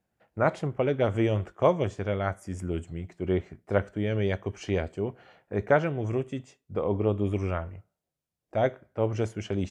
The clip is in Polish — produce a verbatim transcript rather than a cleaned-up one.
Na czym polega wyjątkowość relacji z ludźmi, których traktujemy jako przyjaciół, każe mu wrócić do ogrodu z różami. Tak? Dobrze słyszeliście.